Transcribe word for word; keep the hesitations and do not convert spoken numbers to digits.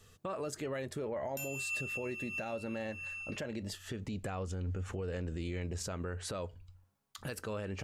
Well, let's get right into it. We're almost to forty-three thousand, man. I'm trying to get this fifty thousand before the end of the year in December. So let's go ahead and try